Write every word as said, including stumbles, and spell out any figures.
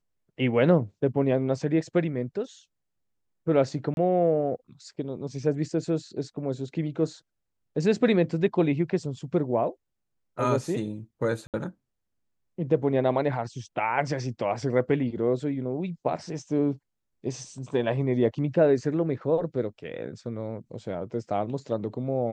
Y bueno, te ponían una serie de experimentos, pero así como, es que no, no sé si has visto esos, es como esos químicos, esos experimentos de colegio que son súper guau, algo Ah, así, sí, puede ser. y te ponían a manejar sustancias y todo así re peligroso, y uno, uy, parce, esto es de la ingeniería química debe ser lo mejor, pero que eso no, o sea, te estaban mostrando como